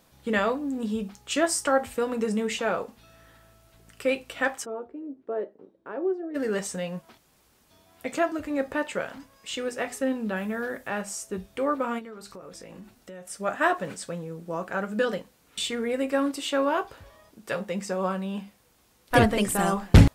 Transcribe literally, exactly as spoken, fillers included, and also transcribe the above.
You know, he just started filming this new show. Kate kept talking, but I wasn't really listening. I kept looking at Petra. She was exiting the diner as the door behind her was closing. That's what happens when you walk out of a building. Is she really going to show up? Don't think so, honey. I don't, I don't think, think so. so.